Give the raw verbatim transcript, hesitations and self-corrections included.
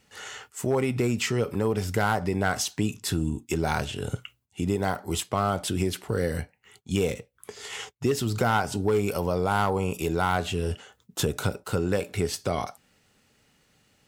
forty-day trip, notice God did not speak to Elijah. He did not respond to his prayer yet. This was God's way of allowing Elijah to co- collect his thought.